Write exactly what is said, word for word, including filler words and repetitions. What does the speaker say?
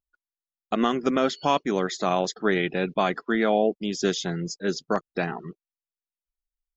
Among the most popular styles created by Creole musicians is Bruckdown.